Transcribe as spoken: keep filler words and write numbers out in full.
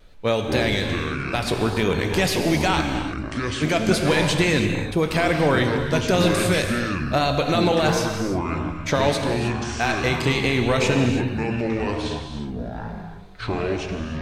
Well, dang it. That's what we're doing. And guess what we got? We got this wedged in to a category that doesn't fit. Uh, but nonetheless, Charleston, at A K A Russian. Charleston.